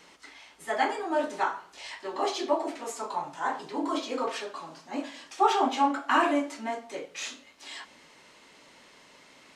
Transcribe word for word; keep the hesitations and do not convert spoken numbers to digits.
Zadanie numer dwa. Długości boków prostokąta i długość jego przekątnej tworzą ciąg arytmetyczny.